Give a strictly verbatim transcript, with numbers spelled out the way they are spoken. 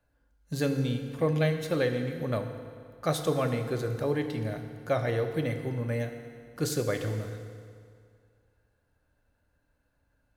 जोंनि फ्रन्टलाइन सोलायनायनि उनाव कास्टमारनि गोजोनथाव रेटिंआ गाहायाव फैनायखौ नुनाया गोसो बायथावना।